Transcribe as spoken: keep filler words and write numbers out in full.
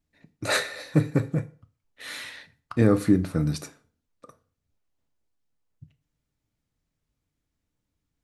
Ja, auf jeden Fall nicht.